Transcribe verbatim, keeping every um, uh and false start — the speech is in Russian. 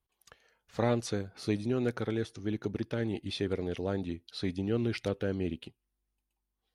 Франция, Соединенное Королевство Великобритании и Северной Ирландии, Соединенные Штаты Америки.